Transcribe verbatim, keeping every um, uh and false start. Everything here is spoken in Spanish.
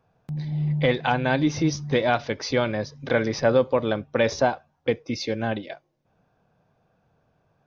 El análisis de afecciones realizado por la empresa peticionaria.